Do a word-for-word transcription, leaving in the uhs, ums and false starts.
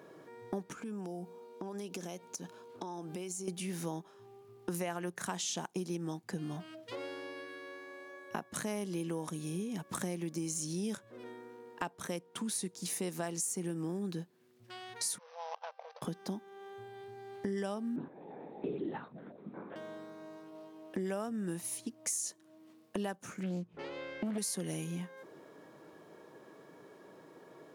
en plumeaux, en aigrettes, en baisers du vent, vers le crachat et les manquements. Après les lauriers, après le désir, après tout ce qui fait valser le monde, souvent à contre-temps, l'homme est là. L'homme fixe la pluie ou le soleil.